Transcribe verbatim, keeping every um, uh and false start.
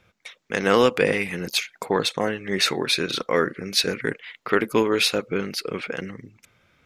Manila Bay and its corresponding resources are considered critical recipients of environmental